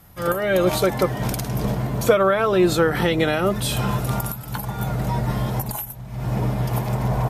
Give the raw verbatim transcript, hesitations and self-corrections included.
Alright, looks like the Federales are hanging out.